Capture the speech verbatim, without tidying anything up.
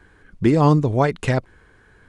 Beyond the white cap,